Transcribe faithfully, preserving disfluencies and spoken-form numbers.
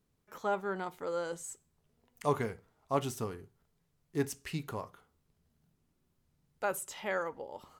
clever enough for this. Okay, I'll just tell you. It's Peacock. That's terrible.